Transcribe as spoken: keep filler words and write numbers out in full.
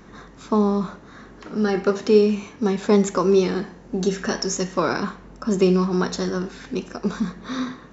for my birthday my friends got me a gift card to Sephora cause they know how much I love makeup